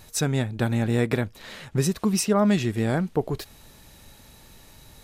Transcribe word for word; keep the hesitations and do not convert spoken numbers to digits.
Jsem je Daniel Jäger. Vizitku vysíláme živě, pokud